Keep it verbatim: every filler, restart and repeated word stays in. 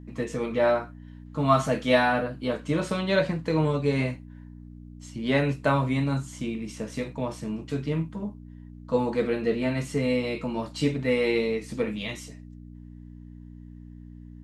¿viste? Según ya, como a saquear. Y al tiro, según yo, la gente como que, si bien estamos viendo en civilización como hace mucho tiempo, como que prenderían ese como chip de supervivencia.